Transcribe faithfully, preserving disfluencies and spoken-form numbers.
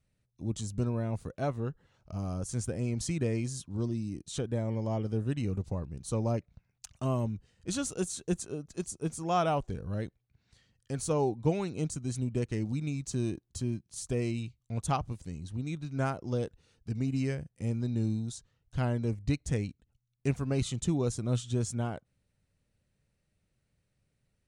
which has been around forever, uh, since the A M C days, really shut down a lot of their video department. So like, um, it's just it's it's it's it's a lot out there, right? And so going into this new decade, we need to to stay on top of things. We need to not let the media and the news kind of dictate information to us and us just not